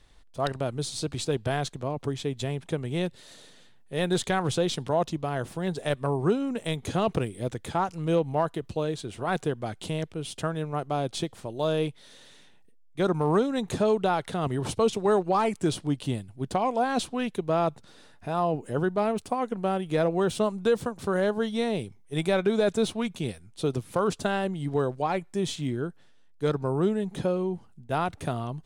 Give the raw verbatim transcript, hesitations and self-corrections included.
talking about Mississippi State basketball. Appreciate James coming in. And this conversation brought to you by our friends at Maroon and Company at the Cotton Mill Marketplace. It's right there by campus. Turn in right by a Chick-fil-A. Go to maroon and co dot com. You were supposed to wear white this weekend. We talked last week about how everybody was talking about you got to wear something different for every game. And you got to do that this weekend. So the first time you wear white this year, go to maroon and co dot com.